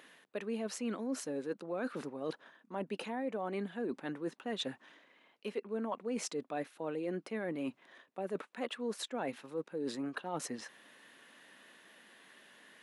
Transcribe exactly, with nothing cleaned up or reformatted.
But we have seen also that the work of the world might be carried on in hope and with pleasure, if it were not wasted by folly and tyranny, by the perpetual strife of opposing classes.